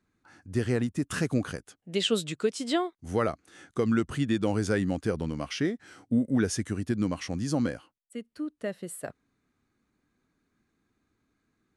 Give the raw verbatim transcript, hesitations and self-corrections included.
Des réalités très concrètes. Des choses du quotidien? Voilà, comme le prix des denrées alimentaires dans nos marchés ou, ou la sécurité de nos marchandises en mer. C'est tout à fait ça.